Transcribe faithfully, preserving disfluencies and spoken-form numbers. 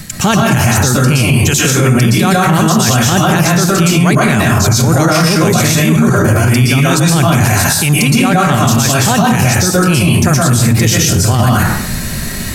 Podcast thirteen. Just go to indeed.com slash podcast thirteen right now and support our show by saying you heard about Indeed on this podcast. Indeed.com slash podcast thirteen. Terms and conditions apply.